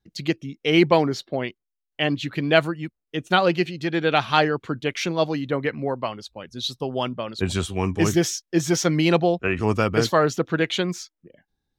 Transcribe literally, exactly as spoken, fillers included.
to get the A bonus point, and you can never you. It's not like if you did it at a higher prediction level, you don't get more bonus points. It's just the one bonus. It's point. just one point. Is this is this amenable? Are you going with that, Ben? As far as the predictions? Yeah.